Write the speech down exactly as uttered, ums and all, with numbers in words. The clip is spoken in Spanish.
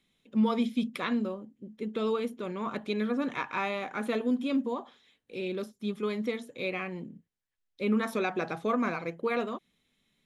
modificando todo esto, ¿no? Ah, tienes razón, a, a, hace algún tiempo eh, los influencers eran en una sola plataforma, la recuerdo,